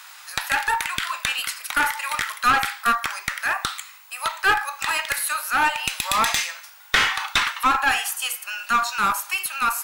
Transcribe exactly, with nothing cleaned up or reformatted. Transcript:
взять так любую берите, хоть кастрюльку, тазик какой-то, да? И вот так вот мы это все заливаем. Вода, естественно, должна остыть у нас.